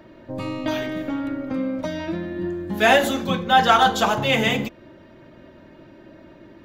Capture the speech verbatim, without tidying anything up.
fans उनको इतना ज्यादा चाहते हैं कि